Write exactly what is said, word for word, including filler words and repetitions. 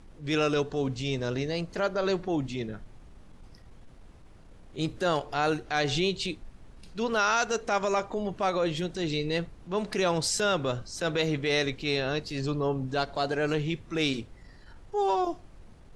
Vila Leopoldina, ali na entrada da Leopoldina. Então, a, a gente, do nada, tava lá como pagode junto a gente, né? Vamos criar um samba, samba R B L, que antes o nome da quadra era Replay. Pô,